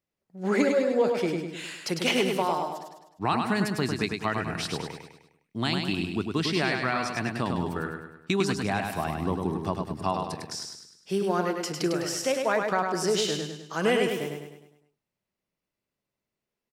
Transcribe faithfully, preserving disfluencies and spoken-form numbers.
really looking to get involved. Ron Prince plays a big part in our story. Lanky, with bushy eyebrows and a comb-over, he was a gadfly in local Republican politics. He wanted to do a statewide proposition on anything.